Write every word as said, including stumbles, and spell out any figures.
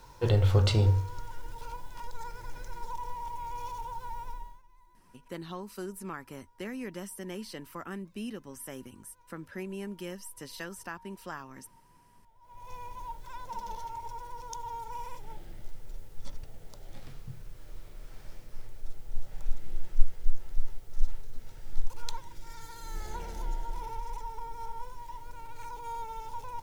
one fourteen. Then Whole Foods Market. They're your destination for unbeatable savings, from premium gifts to show-stopping flowers.